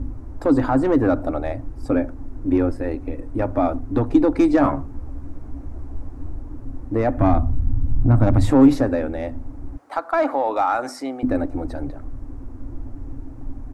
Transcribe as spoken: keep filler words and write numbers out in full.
当時初めてだったのね、それ美容整形。やっぱドキドキじゃん。でやっぱなんかやっぱ消費者だよね。高い方が安心みたいな気持ちあるじゃん。